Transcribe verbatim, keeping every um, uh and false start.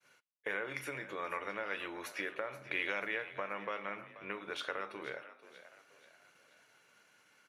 Erabiltzen ditudan ordenagailu guztietan gehigarriak banan-banan neuk deskargatu behar.